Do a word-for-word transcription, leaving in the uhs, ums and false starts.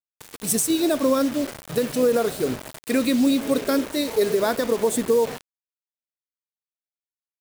y se siguen aprobando dentro de la región. Creo que es muy importante el debate a propósito